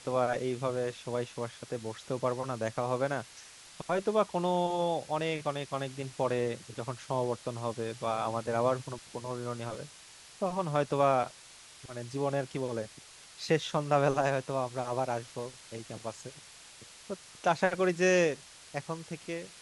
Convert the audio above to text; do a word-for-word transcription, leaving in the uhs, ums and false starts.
হয়তোবা এইভাবে সবাই সবার সাথে বসতেও পারবো না, দেখা হবে না। হয়তোবা কোনো অনেক অনেক অনেক দিন পরে যখন সমাবর্তন হবে বা আমাদের আবার কোনো পুনর্মিলনী হবে, তখন হয়তোবা মানে জীবনের কি বলে শেষ সন্ধ্যাবেলায় হয়তো আমরা আবার আসবো এই ক্যাম্পাসে। তো আশা করি যে এখন থেকে